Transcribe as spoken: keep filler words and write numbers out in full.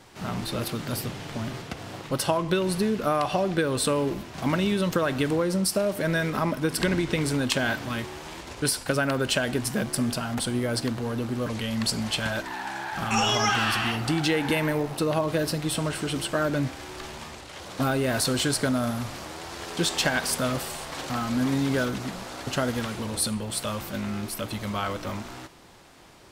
Um, so that's what that's the point. What's hog bills, dude? Uh, hog bills. So I'm gonna use them for like giveaways and stuff, and then I'm there's gonna be things in the chat, like just because I know the chat gets dead sometimes. So if you guys get bored, there'll be little games in the chat. Um, the hog bills will be a D J Gaming. Welcome to the Hogheads. Thank you so much for subscribing. Uh, yeah. So it's just gonna just chat stuff, um, and then you gotta try to get like little symbol stuff and stuff you can buy with them.